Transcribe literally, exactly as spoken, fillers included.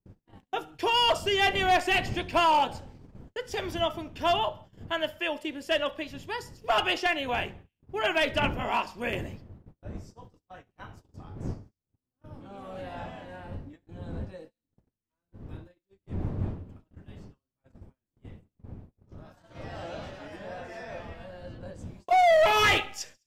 Of course the N U S Extra card! The ten percent off from Co-op and the fifty percent off Pizza Express is rubbish anyway! What have they done for us, really? They stopped us paying council tax. Oh, oh yeah, yeah, yeah, they did. And they do give one hundred eighty-nine thousand pounds a year. Yeah, yeah, yeah. Alright!